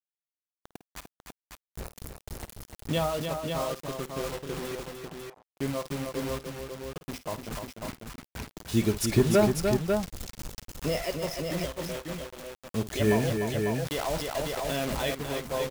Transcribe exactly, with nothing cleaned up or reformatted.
Ja, ja, ja. Hier gibt's Kinder? Kinder? Nee, etwas, etwas jünger. Okay, okay. Die auch, die auch, ähm, Alkohol,